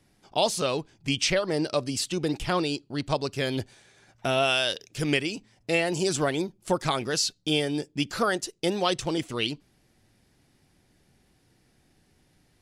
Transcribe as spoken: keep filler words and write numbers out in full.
Also, the chairman of the Steuben County Republican uh, Committee, and he is running for Congress in the current N Y twenty-three